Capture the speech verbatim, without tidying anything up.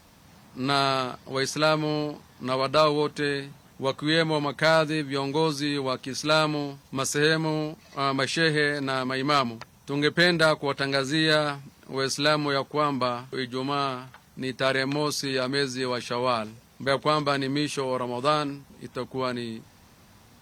na Waislamu na wadau wote wakiwemo makadhi, viongozi wa Kiislamu, masehemu, uh, mashehe na maimamu. Tungependa kuwatangazia Waislamu ya kwamba Ijumaa ni tarehe mosi ya mwezi wa Shawwal, ambayo kwamba ni mwisho wa Ramadhan, itakuwa ni